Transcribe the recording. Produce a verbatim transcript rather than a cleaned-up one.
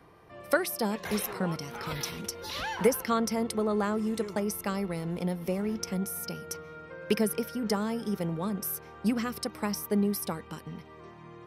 First up is permadeath content. This content will allow you to play Skyrim in a very tense state, because if you die even once, you have to press the new start button.